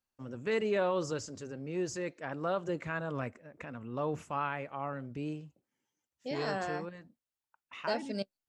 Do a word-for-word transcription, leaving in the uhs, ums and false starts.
of the videos, listen to the music. I love the kind of like kind of lo-fi R and B feel yeah, to it. How definitely.